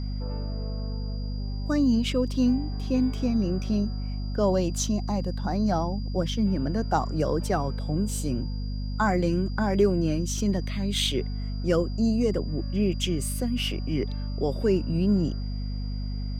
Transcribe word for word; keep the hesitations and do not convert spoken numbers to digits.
欢迎收听天天聆听，各位亲爱的团友，我是你们的导游，叫同行。二零二六年新的开始，由一月的五日至三十日，我会与你